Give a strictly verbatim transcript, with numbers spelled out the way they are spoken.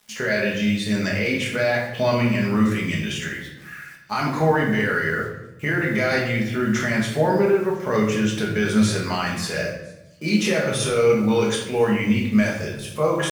strategies in the H V A C, plumbing, and roofing industries. I'm Corey Barrier, here to guide you through transformative approaches to business and mindset. Each episode will explore unique methods, folks,